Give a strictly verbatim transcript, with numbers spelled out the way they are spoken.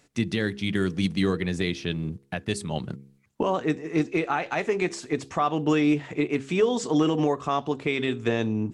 did Derek Jeter leave the organization at this moment? Well, it, it, it, I, I think it's it's probably it, it feels a little more complicated than